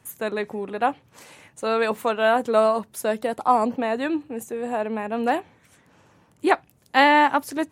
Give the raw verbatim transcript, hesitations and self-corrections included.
eller kolera. Så vi oppfordrer deg til å oppsøke et annet medium hvis du vil høre mer om det. Ja, eh, absolutt.